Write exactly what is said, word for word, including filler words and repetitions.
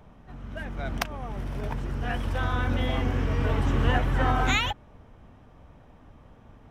Left arm in, left arm.